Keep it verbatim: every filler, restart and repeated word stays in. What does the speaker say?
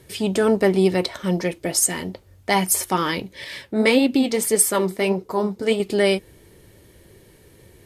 If you don't believe it one hundred percent, that's fine. Maybe this is something completely